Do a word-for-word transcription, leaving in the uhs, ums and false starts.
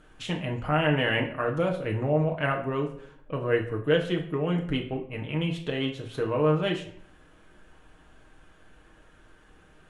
and pioneering are thus a normal outgrowth of a progressive growing people in any stage of civilization.